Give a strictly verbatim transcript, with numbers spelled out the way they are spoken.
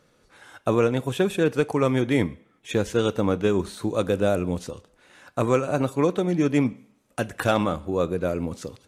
אבל אני חושב שאת זה כולם יודעים, שהסרט עמדאוס הוא אגדה על מוצרט. אבל אנחנו לא תמיד יודעים עד כמה הוא אגדה על מוצרט.